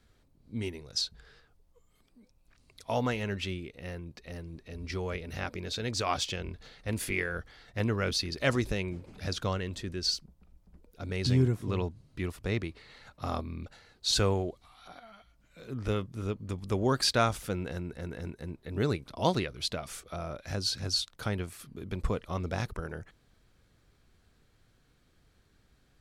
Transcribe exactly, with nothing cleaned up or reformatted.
meaningless. All my energy and, and, and joy and happiness and exhaustion and fear and neuroses, everything has gone into this amazing beautiful. little beautiful baby. Um, so uh, the, the the the work stuff and and, and, and, and really all the other stuff uh, has has kind of been put on the back burner.